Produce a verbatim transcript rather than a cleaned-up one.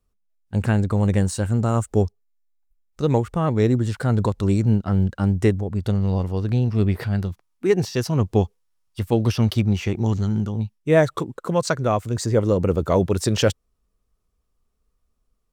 and kind of going against second half, but for the most part, really, we just kind of got the lead and, and, and did what we've done in a lot of other games where we kind of, we didn't sit on it, but you focus on keeping your shape more than anything, don't you? Yeah, come on second half, I think City have a little bit of a go, but it's interesting.